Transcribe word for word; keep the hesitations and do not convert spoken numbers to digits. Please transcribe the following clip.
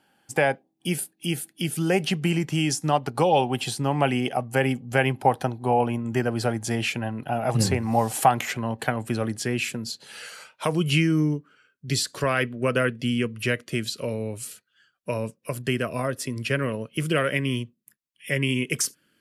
that if if if legibility is not the goal, which is normally a very very important goal in data visualization, and uh, I would mm. say in more functional kind of visualizations, how would you describe what are the objectives of of of data arts in general, if there are any any ex